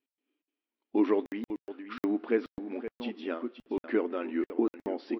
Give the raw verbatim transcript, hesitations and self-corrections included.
Aujourd'hui, je vous présente mon quotidien au cœur d'un lieu hautement sécurisé.